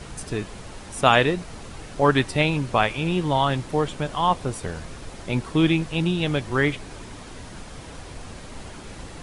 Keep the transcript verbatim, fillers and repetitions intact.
cited, or detained by any law enforcement officer, including any immigration